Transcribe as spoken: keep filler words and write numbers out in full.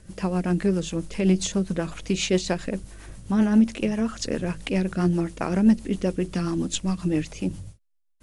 თავარანგელოზმა მთელი ცოდნა ღვთის შესახებ, მან ამით კი არ აღწერა, კი არ განმარტა, არამედ პირდაპირ დაამოწმა ღმერთი.